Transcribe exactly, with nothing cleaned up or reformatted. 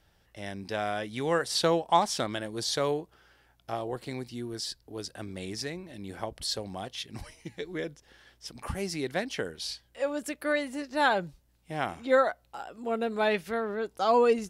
And uh, you were so awesome, and it was so uh, working with you was was amazing, and you helped so much, and we we had some crazy adventures. It was a crazy time. Yeah, you're uh, one of my favorites. Always